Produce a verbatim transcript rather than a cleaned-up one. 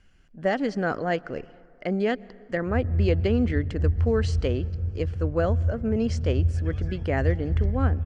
That is not likely, and yet there might be a danger to the poor state if the wealth of many states were to be gathered into one.